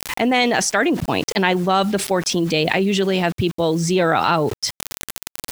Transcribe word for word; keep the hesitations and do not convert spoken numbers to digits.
and then a starting point. And I love the fourteen day. I usually have people zero out